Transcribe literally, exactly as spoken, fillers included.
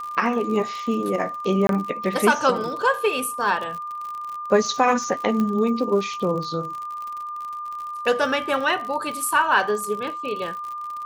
Ai, minha filha, ele é, é perfeição. Só que eu nunca fiz, Clara. Pois faça, é muito gostoso. Eu também tenho um e-book de saladas, viu, minha filha?